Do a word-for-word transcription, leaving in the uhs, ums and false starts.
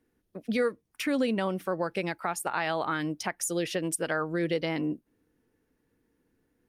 you're truly known for working across the aisle on tech solutions that are rooted in